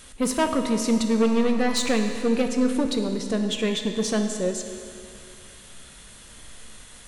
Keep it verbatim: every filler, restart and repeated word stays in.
His faculties seemed to be renewing their strength from getting a footing on this demonstration of the senses.